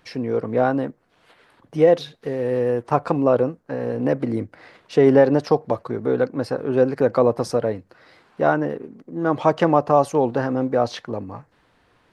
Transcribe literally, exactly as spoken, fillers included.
düşünüyorum. Yani diğer e, takımların e, ne bileyim şeylerine çok bakıyor. Böyle mesela özellikle Galatasaray'ın. Yani bilmem hakem hatası oldu hemen bir açıklama.